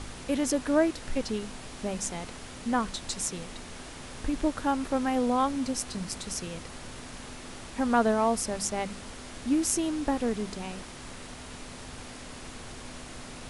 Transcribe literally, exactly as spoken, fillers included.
"It is a great pity," they said, "not to see it. People come from a long distance to see it." Her mother also said, "You seem better today."